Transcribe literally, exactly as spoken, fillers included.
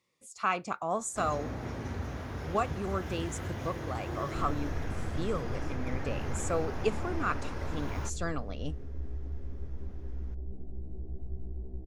It's tied to also what your days could look like or how you could feel within your days. So if we're not talking externally,